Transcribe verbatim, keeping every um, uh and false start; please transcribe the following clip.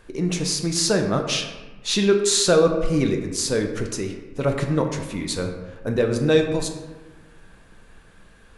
It interests me so much. She looked so appealing and so pretty that I could not refuse her, and there was no poss-